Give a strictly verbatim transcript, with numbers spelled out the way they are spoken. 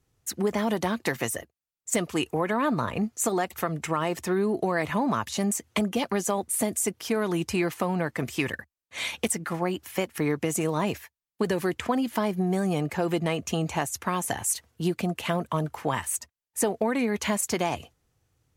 without a doctor visit. Simply order online, select from drive-through or at-home options, and get results sent securely to your phone or computer. It's a great fit for your busy life. With over twenty-five million COVID nineteen tests processed, you can count on Quest. So order your test today.